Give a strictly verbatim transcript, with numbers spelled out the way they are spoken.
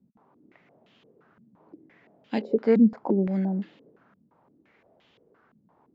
а четыре с клоуном